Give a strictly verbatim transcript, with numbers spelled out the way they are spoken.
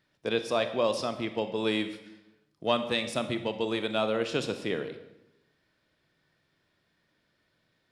That it's like, well, some people believe one thing, some people believe another. It's just a theory.